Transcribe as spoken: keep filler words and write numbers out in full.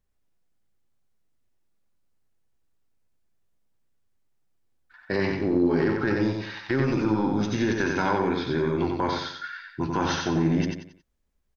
É, o, eu para mim, eu, eu- os dias das aulas, eu não posso, não posso responder isso,